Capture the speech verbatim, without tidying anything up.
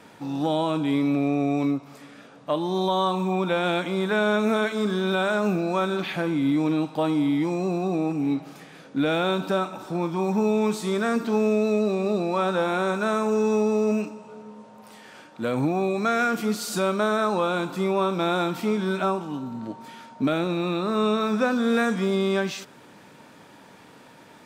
الظالمون الله لا إله إلا هو الحي القيوم لا تأخذه سنة ولا نوم له ما في السماوات وما في الأرض من ذا الذي يشفع